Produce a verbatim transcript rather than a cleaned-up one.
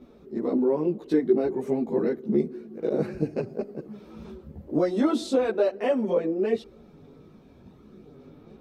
If I'm wrong, take the microphone, correct me. Uh, when you said the envoy nation,